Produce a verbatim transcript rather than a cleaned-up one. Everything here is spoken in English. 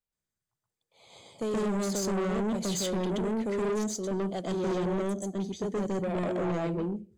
They were surrounded by children, curious to look at the animals and people that were arriving.